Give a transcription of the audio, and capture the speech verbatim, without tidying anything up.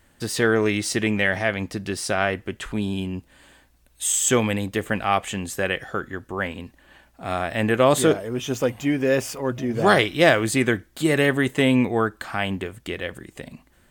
necessarily sitting there having to decide between so many different options that it hurt your brain. Uh, and it also... Yeah, it was just like, do this or do that. Right, yeah. It was either get everything or kind of get everything.